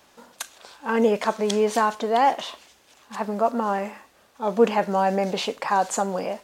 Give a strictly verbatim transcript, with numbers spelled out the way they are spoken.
only a couple of years after that. I haven't got my, I would have my membership card somewhere.